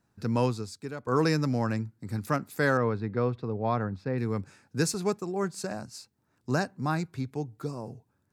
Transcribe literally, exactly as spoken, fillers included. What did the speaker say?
to Moses, get up early in the morning and confront Pharaoh as he goes to the water and say to him, this is what the Lord says, let my people go,